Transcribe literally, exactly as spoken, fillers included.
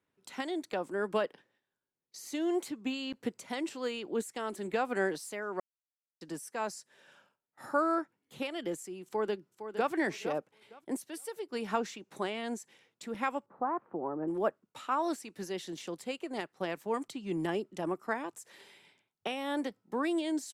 lieutenant governor, but soon to be potentially Wisconsin governor, Sarah, to discuss her candidacy for the for the governorship, and specifically how she plans to have a platform and what policy positions she'll take in that platform to unite Democrats and bring in